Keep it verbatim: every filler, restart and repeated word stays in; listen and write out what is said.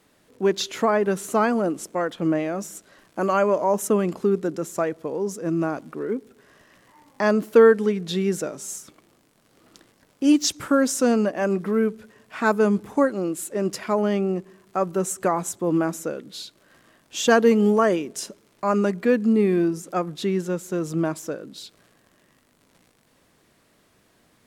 which try to silence Bartimaeus, and I will also include the disciples in that group. And thirdly, Jesus. Each person and group have importance in telling of this gospel message, shedding light on the good news of Jesus' message.